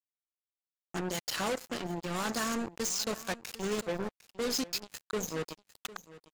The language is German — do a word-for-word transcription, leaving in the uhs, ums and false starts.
von der Taufe im Jordan bis zur Verklärung positiv gewürdigt.